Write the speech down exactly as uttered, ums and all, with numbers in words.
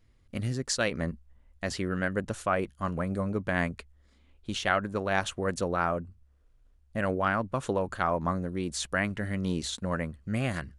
In his excitement, as he remembered the fight on Waingunga Bank, he shouted the last words aloud, and a wild buffalo cow among the reeds sprang to her knees, snorting, "Man!"